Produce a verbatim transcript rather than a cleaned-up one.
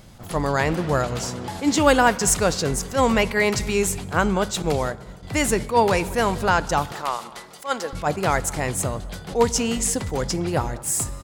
from around the world. Enjoy live discussions, filmmaker interviews and much more. Visit galway film flad dot com, funded by the Arts Council. R T E, supporting the arts.